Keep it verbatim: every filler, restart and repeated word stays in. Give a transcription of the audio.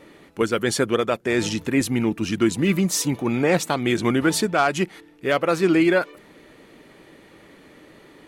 Pois a vencedora da tese de três minutos de dois mil e vinte e cinco nesta mesma universidade é a brasileira